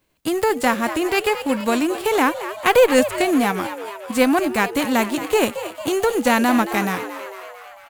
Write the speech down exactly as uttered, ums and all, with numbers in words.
ᱤᱧ ᱫᱚ ᱡᱟᱦᱟᱸᱛᱤᱱ ᱨᱮᱜᱮ ᱯᱷᱩᱴᱵᱚᱞᱤᱧ ᱠᱷᱮᱞᱟ ᱟᱹᱰᱤ ᱨᱟᱹᱥᱠᱟᱹᱧ ᱧᱟᱢᱟ, ᱡᱮᱢᱚᱱ ᱜᱟᱛᱮᱜ ᱞᱟᱹᱜᱤᱫ ᱜᱮ ᱤᱧ ᱫᱚᱧ ᱡᱟᱱᱟᱢ ᱟᱠᱟᱱᱟ ᱾